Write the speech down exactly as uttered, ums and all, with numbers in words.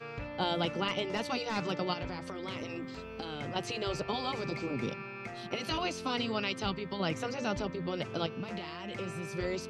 uh, like Latin. That's why you have like a lot of Afro-Latin uh, Latinos all over the Caribbean. And it's always funny when I tell people, like, sometimes I'll tell people, like, my dad is this very